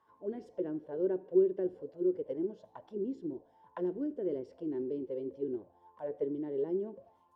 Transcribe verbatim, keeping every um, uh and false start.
una esperanzadora puerta al futuro que tenemos aquí mismo, a la vuelta de la esquina en veinte veintiuno, para terminar el año